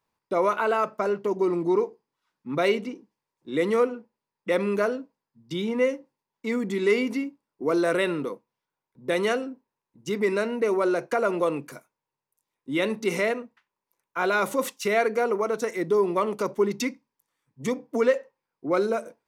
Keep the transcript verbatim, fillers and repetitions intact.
tawa ala paltogol nguro, mbaydi, leñol, ɗemgal, diine, iwdi leydi walla rendo, dañal, jibinande walla kala gonka. yanti hen ala fof ceergal waɗata e dow gonka politique, juɓɓule walla